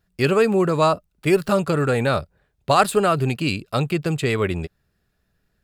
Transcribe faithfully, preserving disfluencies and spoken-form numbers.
ఇరవై మూడవ తీర్థంకరుడైన పార్శ్వనాథునికి అంకితం చేయబడింది.